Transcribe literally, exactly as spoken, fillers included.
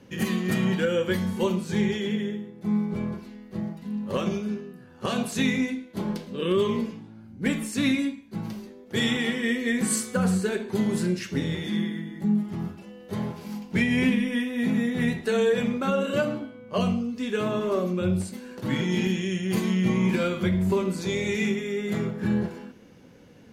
Wieder weg von See, an, an sie, rum mit sie, bis das Kusen spielt. Bitte immer ran an die Damens, wieder weg von sie.